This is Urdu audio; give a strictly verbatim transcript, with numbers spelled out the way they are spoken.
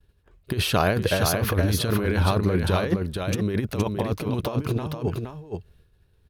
کہ شاید ایسا فرنیچر میرے ہاتھ لگ جائے جو میری توقعات کے مطابق نہ ہو